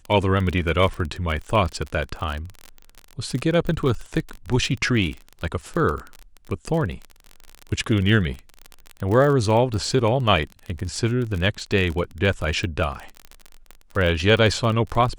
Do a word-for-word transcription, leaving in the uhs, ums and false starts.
All the remedy that offered to my thoughts at that time was to get up into a thick, bushy tree, like a fir, but thorny, which grew near me, and where I resolved to sit all night and consider the next day what death I should die. For as yet I saw no prospect